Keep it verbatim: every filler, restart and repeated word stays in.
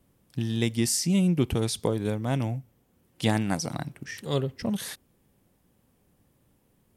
لگسی این دوتا اسپایدرمنو گن نزنن توش. آره. چون